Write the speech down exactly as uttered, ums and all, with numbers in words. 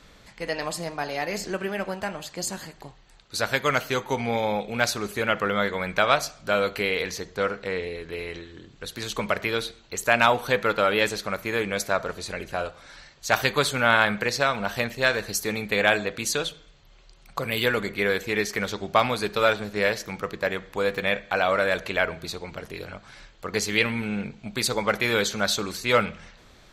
que tenemos en Baleares. Lo primero, cuéntanos, ¿qué es AGECO? Pues AGECO nació como una solución al problema que comentabas, dado que el sector eh, de los pisos compartidos está en auge, pero todavía es desconocido y no está profesionalizado. AGECO es una empresa, una agencia de gestión integral de pisos. Con ello lo que quiero decir es que nos ocupamos de todas las necesidades que un propietario puede tener a la hora de alquilar un piso compartido, ¿no? Porque si bien un, un piso compartido es una solución